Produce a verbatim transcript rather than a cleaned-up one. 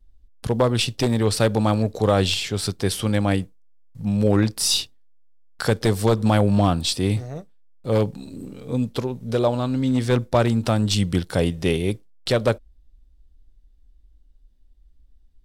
probabil și tinerii o să aibă mai mult curaj și o să te sune mai mulți că te văd mai uman, știi? Uh-huh. Uh, într-o, de la un anumit nivel pare intangibil ca idee, chiar dacă